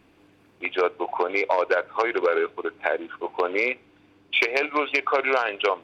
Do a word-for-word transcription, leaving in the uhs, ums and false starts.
ایجاد بکنی، عادت‌هایی رو برای خودت تعریف بکنی، چهل روز یه کاری رو انجام